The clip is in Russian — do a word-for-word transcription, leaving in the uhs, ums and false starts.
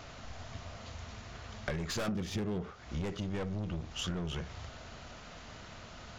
Александр Серов, я тебя буду, слезы.